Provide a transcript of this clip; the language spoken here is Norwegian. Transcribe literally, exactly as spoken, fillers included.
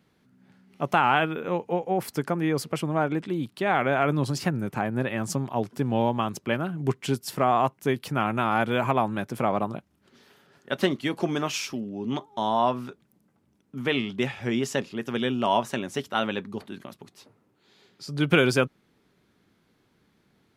At det er, og, og ofte kan de også personer være litt like. Er det, er det noe som kjennetegner en som alltid må mansplaine, bortsett fra at knærne er halvannen meter fra hverandre? Jeg tenker jo kombinasjonen av veldig høy selvtillit og veldig lav selvinnsikt er et veldig godt utgangspunkt. Så du prøver å si at